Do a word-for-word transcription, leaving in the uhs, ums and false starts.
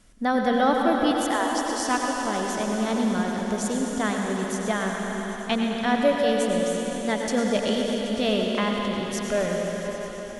Now the law forbids us to sacrifice any animal at the same time when it's done, and in other cases, not till the eighth day after its birth.